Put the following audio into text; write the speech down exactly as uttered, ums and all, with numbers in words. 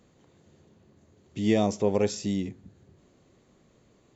пьянство в россии